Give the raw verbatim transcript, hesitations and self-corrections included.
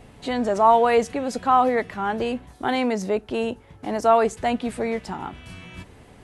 As always, give us a call here at Condé. My name is Vicki, and as always, thank you for your time.